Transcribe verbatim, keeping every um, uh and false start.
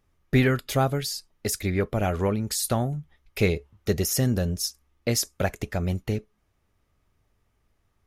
Peter Travers escribió para Rolling Stone que "The Descendants es prácticamente